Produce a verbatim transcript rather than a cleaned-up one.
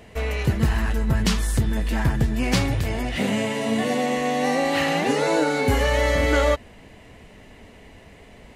단 하루만 있으면 가능해.